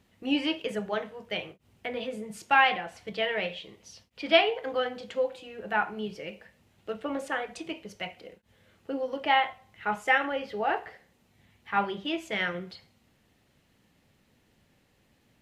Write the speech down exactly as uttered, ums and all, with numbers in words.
Music is a wonderful thing, and it has inspired us for generations. Today I'm going to talk to you about music, but from a scientific perspective. We will look at how sound waves work, how we hear sound,